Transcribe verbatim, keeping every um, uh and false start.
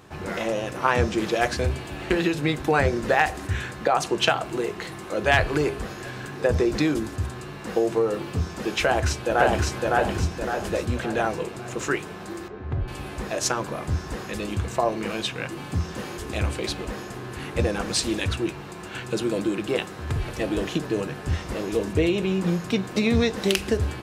And I am Jay Jackson. Here's just me playing that gospel chop lick, or that lick that they do over the tracks that I that I that I that you can download for free at SoundCloud, and then you can follow me on Instagram and on Facebook. And then I'm gonna see you next week, because we're gonna do it again, and we're gonna keep doing it, and we're gonna, baby, you can do it, take the